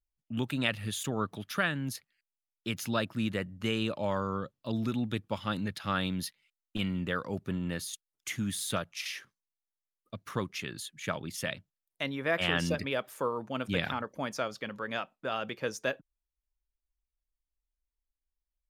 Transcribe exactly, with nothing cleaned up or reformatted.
looking at historical trends, it's likely that they are a little bit behind the times in their openness to such approaches, shall we say. And you've actually and, set me up for one of the yeah. counterpoints I was going to bring up, uh, because that